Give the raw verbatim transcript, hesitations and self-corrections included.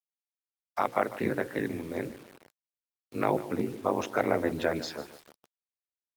A partir d'aquell moment, Naupli va buscar la venjança.